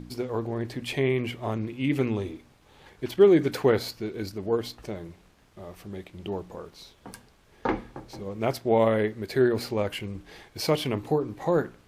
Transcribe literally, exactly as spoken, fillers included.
that are going to change unevenly. It's really the twist that is the worst thing uh, for making door parts. So, and that's why material selection is such an important part